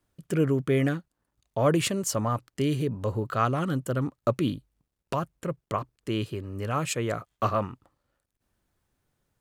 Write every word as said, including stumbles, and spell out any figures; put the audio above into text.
मित्ररूपेण audition समाप्तेः बहुकालानन्तरम् अपि पात्रप्राप्तेः निराशया अहं